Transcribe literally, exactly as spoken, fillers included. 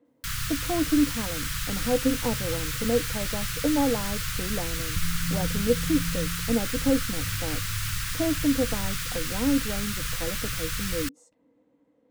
Supporting talent and helping everyone to make progress in their lives through learning. Working with teachers and education experts, Pearson provides a wide range of qualification routes.